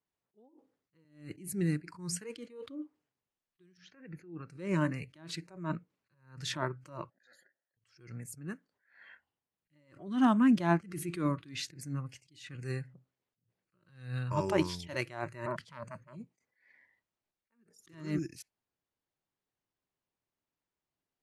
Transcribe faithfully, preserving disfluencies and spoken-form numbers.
O e, İzmir'e bir konsere geliyordu. Dönüşte de bize uğradı ve yani gerçekten ben e, dışarıda oturuyorum İzmir'in. E, ona rağmen geldi, bizi gördü, işte bizimle vakit geçirdi. E, hatta iki Allah kere geldi, yani bir kere de değil. Evet, yani Allah.